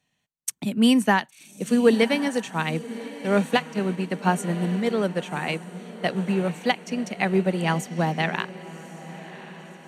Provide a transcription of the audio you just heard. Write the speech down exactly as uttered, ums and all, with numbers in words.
It means that if we were living as a tribe, the reflector would be the person in the middle of the tribe that would be reflecting to everybody else where they're at.